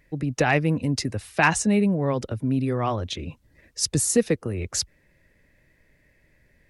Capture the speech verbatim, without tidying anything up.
We'll be diving into the fascinating world of meteorology, specifically exp-